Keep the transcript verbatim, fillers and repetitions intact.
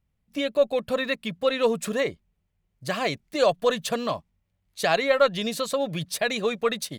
ତୁ ଏକ କୋଠରୀରେ କିପରି ରହୁଛୁ ରେ, ଯାହା ଏତେ ଅପରିଚ୍ଛନ୍ନ! ଚାରିଆଡ଼ ଜିନିଷ ସବୁ ବିଛାଡ଼ି ହୋଇପଡ଼ିଛି।